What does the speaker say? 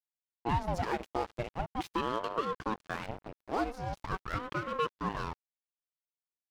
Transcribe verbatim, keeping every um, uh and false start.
Lassen Sie einfach den ständigen Code verwenden und sich ab